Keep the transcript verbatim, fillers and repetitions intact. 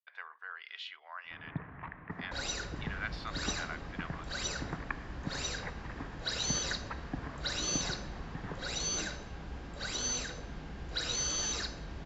that they were very issue oriented, and you know that's something that I've been able to do.